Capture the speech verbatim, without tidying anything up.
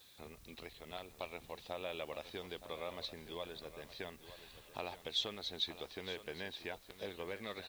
regional para reforzar la elaboración de programas individuales de atención a las personas en situación de dependencia, el Gobierno regional